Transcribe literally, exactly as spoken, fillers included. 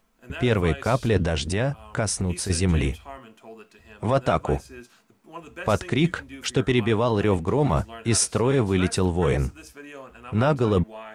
Первые капли дождя коснутся земли. В атаку. Под крик, что перебивал рев грома, из строя вылетел воин. Наголо